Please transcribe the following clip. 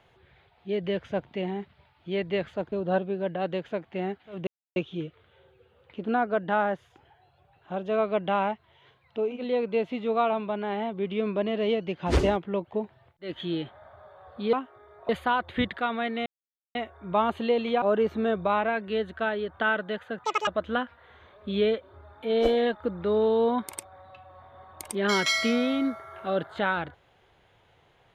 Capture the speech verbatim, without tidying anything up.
ये देख सकते हैं, ये देख सकते हैं, उधर भी गड्ढा देख सकते हैं। अब देखिए कितना गड्ढा है, हर जगह गड्ढा है। तो इसलिए एक देसी जुगाड़ हम बनाए हैं, वीडियो में बने रहिए, दिखाते हैं आप लोग को। देखिए ये ये सात फीट का मैंने बांस ले लिया और इसमें बारह गेज का ये तार देख सकते हैं पतला। ये एक दो यहाँ तीन और चार